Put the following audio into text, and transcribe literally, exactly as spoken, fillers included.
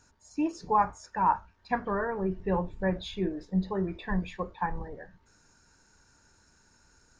C. Squat Scott temporarily filled Fred's shoes until he returned a short time later.